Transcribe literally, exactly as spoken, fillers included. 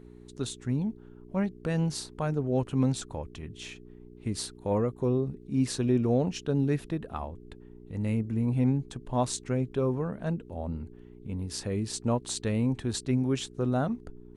the stream, where it bends by the waterman's cottage, his coracle easily launched and lifted out, enabling him to pass straight over and on, in his haste not staying to extinguish the lamp,